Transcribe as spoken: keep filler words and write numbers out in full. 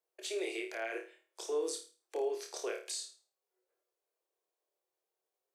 Touching the heat pad, close both clips.